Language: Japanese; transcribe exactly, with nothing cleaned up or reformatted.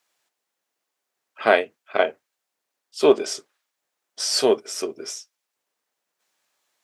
はい、はい。そうです。そうですそうです。